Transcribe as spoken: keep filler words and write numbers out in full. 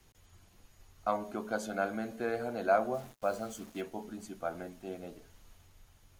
Aunque ocasionalmente dejan el agua, pasan su tiempo principalmente en ella.